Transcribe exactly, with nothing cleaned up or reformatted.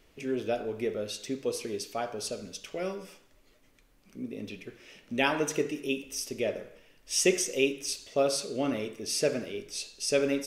integers, that will give us two plus three is five plus seven is twelve. Give me the integer. Now let's get the eighths together. six eighths plus one eighth is seven eighths. seven eighths